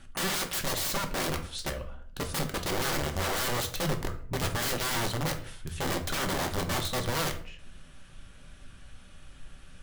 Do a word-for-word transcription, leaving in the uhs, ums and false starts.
Alex was supportive of Stella, to think that the land of Morales Timber would have made his wife if he had come off the bus's ranch.